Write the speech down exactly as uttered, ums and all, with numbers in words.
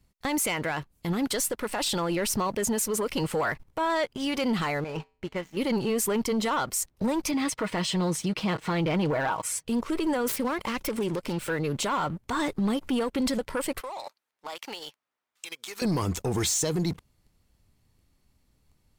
I'm Sandra, and I'm just the professional your small business was looking for. But you didn't hire me because you didn't use LinkedIn Jobs. LinkedIn has professionals you can't find anywhere else, including those who aren't actively looking for a new job, but might be open to the perfect role, like me. In a given month, over seventy